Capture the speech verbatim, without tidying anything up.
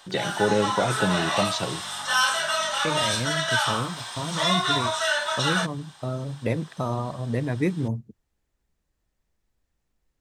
Dạng cô đơn có ai cần người tâm sự. Cái này á, thực sự khó nói chứ đi. Có biết không? Ờ, để ờ, để mà viết một